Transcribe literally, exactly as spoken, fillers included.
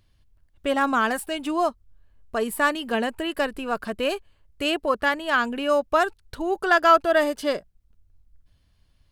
પેલા માણસને જુઓ. પૈસાની ગણતરી કરતી વખતે તે પોતાની આંગળીઓ પર થૂંક લગાવતો રહે છે.